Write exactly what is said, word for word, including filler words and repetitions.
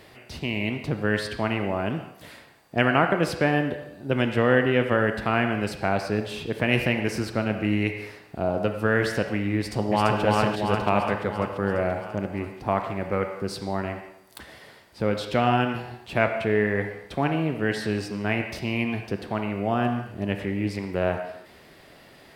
nineteen to verse twenty-one. And we're not going to spend the majority of our time in this passage. If anything, this is going to be uh, the verse that we use to launch us into the topic of what we're uh, going to be talking about this morning. So it's John chapter twenty, verses nineteen to twenty-one. And if you're using the